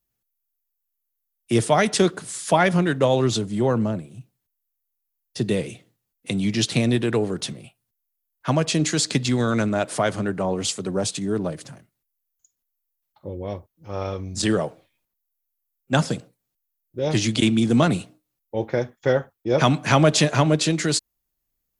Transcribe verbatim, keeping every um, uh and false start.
If I took five hundred dollars of your money today and you just handed it over to me, how much interest could you earn on that five hundred dollars for the rest of your lifetime? Oh, wow. Um, Zero. Nothing. Because yeah. you gave me the money. Okay, fair. Yeah. How how much how much interest